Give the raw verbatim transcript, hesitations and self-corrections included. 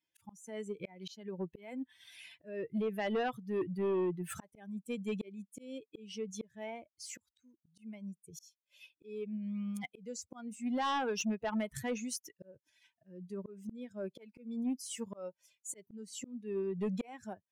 française et à l'échelle européenne, euh, les valeurs de, de, de fraternité, d'égalité et je dirais surtout d'humanité. Et, et de ce point de vue-là, je me permettrai juste euh, de revenir quelques minutes sur euh, cette notion de, de guerre